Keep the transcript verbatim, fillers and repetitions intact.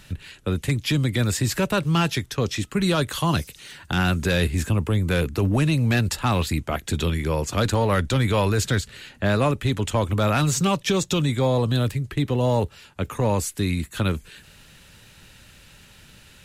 But I think Jim McGuinness, he's got that magic touch. He's pretty iconic, and uh, he's going to bring the, the winning mentality back to Donegal. So hi to all our Donegal listeners. Uh, a lot of people talking about it, and it's not just Donegal. I mean, I think people all across the kind of